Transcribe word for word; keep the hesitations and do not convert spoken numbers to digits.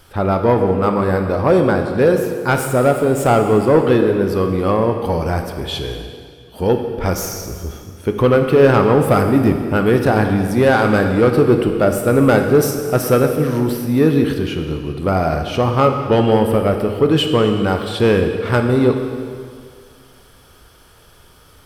طلبا و نماینده های مجلس از طرف سربازا و غیر نظامی ها غارت بشه. خب پس فکر کنم که هممون فهمیدیم همه تحریزی عملیات به توپ بستن مجلس از طرف روسیه ریخته شده بود و شاه هم با موافقت خودش با این نقشه همه